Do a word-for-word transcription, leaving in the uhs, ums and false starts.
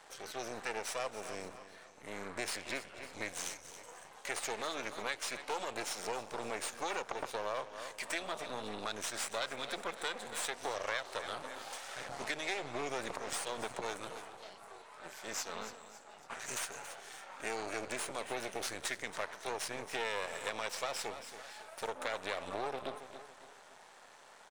as pessoas interessadas em, em decidir, questionando de como é que se toma a decisão por uma escolha profissional, que tem uma, uma necessidade muito importante de ser correta, né? Porque ninguém muda de profissão depois, né? Difícil, né? Difícil. Eu, eu disse uma coisa que eu senti que impactou assim, que é, é mais fácil trocar de amor do